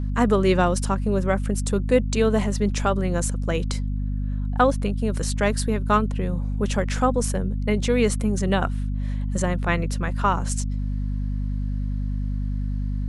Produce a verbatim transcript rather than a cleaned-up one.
I believe I was talking with reference to a good deal that has been troubling us of late. I was thinking of the strikes we have gone through, which are troublesome and injurious things enough, as I am finding to my cost.